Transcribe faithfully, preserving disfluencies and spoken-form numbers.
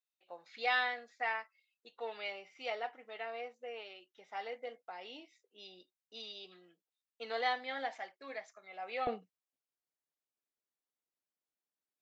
confianza. Y como me decía, es la primera vez de que sales del país y, y, y no le da miedo las alturas con el avión.